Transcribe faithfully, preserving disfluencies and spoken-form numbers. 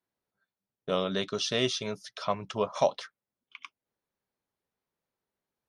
The negotiations come to a halt.